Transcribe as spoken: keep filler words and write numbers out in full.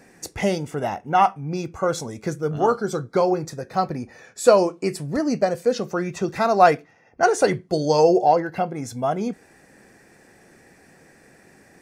It's paying for that, not me personally, because the uh-huh. workers are going to the company. So it's really beneficial for you to kind of like, not necessarily blow all your company's money,